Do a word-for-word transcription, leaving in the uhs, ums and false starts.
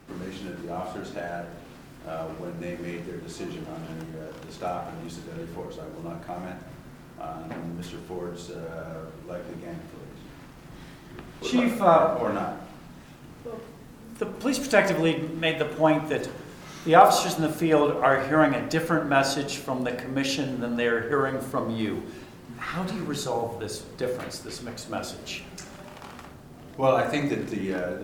information that the officers had uh, when they made their decision on the, uh, the stop and use of deadly force. I will not comment on Mister Ford's uh, likely gang affiliation. Chief, uh, or not. The Police Protective League made the point that the officers in the field are hearing a different message from the commission than they're hearing from you. How do you resolve this difference, this mixed message? Well, I think that the, uh,